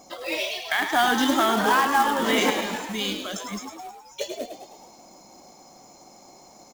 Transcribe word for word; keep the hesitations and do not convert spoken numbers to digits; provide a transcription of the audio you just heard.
I told you, homeboy, I know what it is being pussy.